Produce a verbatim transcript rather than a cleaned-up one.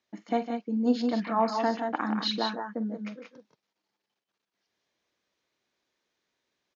Effekt wie nicht im Haushalt veranschlagte Mittel.